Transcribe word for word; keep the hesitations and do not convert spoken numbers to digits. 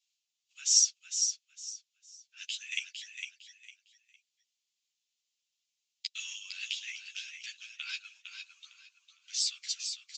بس بس بس بس هتلاقيك هتلاقيك هتلاقيك هتلاقيك اه هتلاقيك بقى بتاكل احلى مكرونه بالصلصه.